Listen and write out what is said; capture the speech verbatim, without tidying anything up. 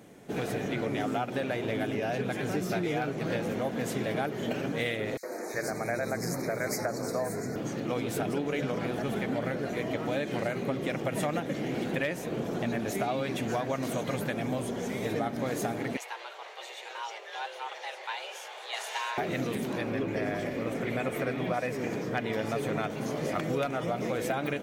Pues digo, ni hablar de la ilegalidad en la que se estaría, desde luego que es ilegal, eh, de la manera en la que se está realizando lo insalubre y los riesgos que, corre, que, que puede correr cualquier persona. Y tres, en el estado de Chihuahua nosotros tenemos el banco de sangre que está mejor posicionado en todo el norte del país y está en los, en el, eh, en los primeros tres lugares a nivel nacional. Acudan al banco de sangre.